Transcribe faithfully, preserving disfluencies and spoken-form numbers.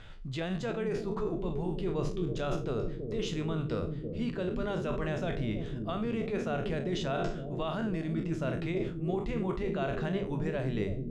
ज्यांच्याकडे सुख उपभोग्य वस्तू जास्त ते श्रीमंत ही कल्पना जपण्यासाठी अमेरिकेसारख्या देशात वाहन निर्मितीसारखे मोठे मोठे कारखाने उभे राहिले.